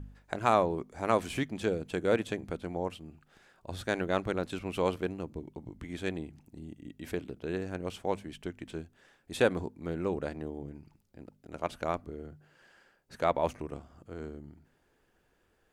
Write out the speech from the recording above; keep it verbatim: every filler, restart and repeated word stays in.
Han har jo, han har jo fysikken til at, til at gøre de ting, Patrick Mortensen. Og så skal han jo gerne på et eller andet tidspunkt så også vende og, og begive sig ind i, i, i feltet. Det er han jo også forholdsvis dygtig til. Især med, med Lå, der er han jo en, en, en ret skarp, øh, skarp afslutter. Øh.